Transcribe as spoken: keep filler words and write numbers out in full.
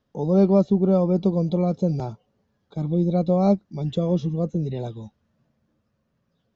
Odoleko azukrea hobeto kontrolatzen da, karbohidratoak mantsoago xurgatzen direlako.